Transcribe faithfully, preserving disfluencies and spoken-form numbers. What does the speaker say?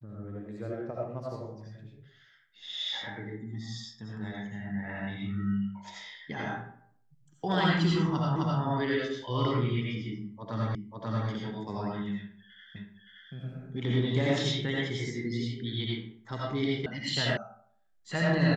Böyle güzel bir tat nasıl oldu sence? Şaka ettiğimiz sistemi derken yani ya o anki ruh ama böyle ağır bir yemek yedim. Adana, Adana kebabı falan yedim. Böyle, böyle gerçekten kesilecek bir tatlı yemek. Sen de